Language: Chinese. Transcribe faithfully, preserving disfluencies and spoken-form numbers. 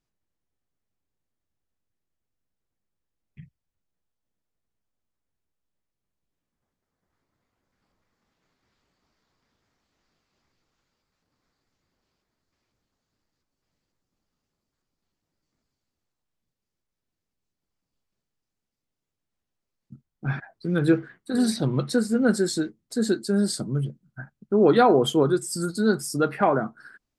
哎，真的就这是什么？这真的这是这是这是什么人？哎，就我要我说，这词真的词的漂亮，